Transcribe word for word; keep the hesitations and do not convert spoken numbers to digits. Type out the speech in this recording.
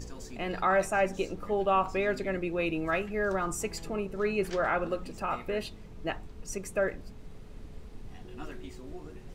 and R S I is getting cooled off. Bears are going to be waiting right here around six twenty-three is where I would look to top fish. That six thirty. And another piece of wood.